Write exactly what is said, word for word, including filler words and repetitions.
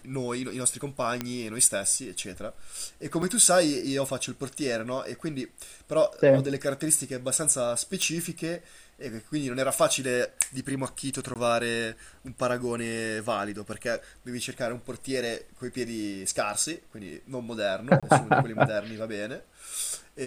noi, i nostri compagni, noi stessi, eccetera. E come tu sai, io faccio il portiere, no? E quindi però sì. ho delle caratteristiche abbastanza specifiche, e quindi non era facile di primo acchito trovare un paragone valido, perché devi cercare un portiere coi piedi scarsi, quindi non moderno, nessuno di quelli moderni va bene, e,